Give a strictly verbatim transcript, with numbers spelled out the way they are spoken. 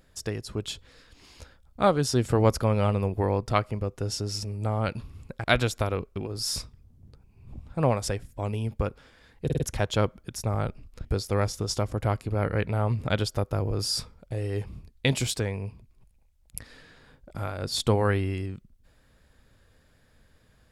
States, which obviously for what's going on in the world, talking about this is not, I just thought it, it was, I don't want to say funny, but it, it's catch up. It's not as the rest of the stuff we're talking about right now. I just thought that was a interesting uh, story.